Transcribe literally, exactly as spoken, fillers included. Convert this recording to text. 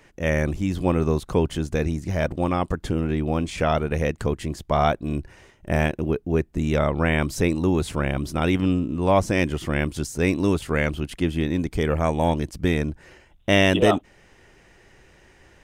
And he's one of those coaches that he's had one opportunity, one shot at a head coaching spot, and and with, with the uh, Rams, Saint Louis Rams, not even Los Angeles Rams, just Saint Louis Rams, which gives you an indicator how long it's been. And yeah. then